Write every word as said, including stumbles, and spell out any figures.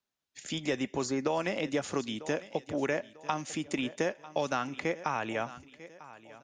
Figlia di Poseidone e di Afrodite, oppure Anfitrite od anche Alia.